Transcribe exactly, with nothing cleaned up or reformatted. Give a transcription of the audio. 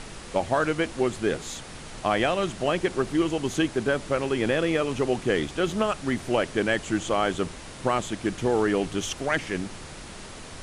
The heart of it was this: Ayala's blanket refusal to seek the death penalty in any eligible case does not reflect an exercise of prosecutorial discretion.